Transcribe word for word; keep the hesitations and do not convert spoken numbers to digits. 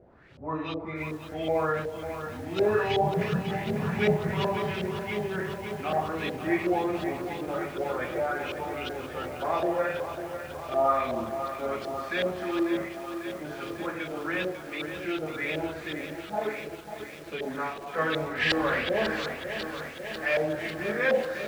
We're looking for little, not really big ones, more like guys from Broadway. Um, so it's essentially just a flick of the wrist, make sure the band stays tight, so you're not starting to do like this. And you do this,